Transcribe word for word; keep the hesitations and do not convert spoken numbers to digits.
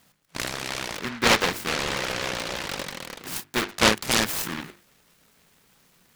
India there's a state by Tennessee